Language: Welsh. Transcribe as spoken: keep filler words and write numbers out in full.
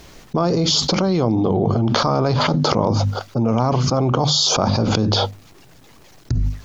Mae eu straeon nhw yn cael eu hadrodd yn yr ardd arddangosfa hefyd.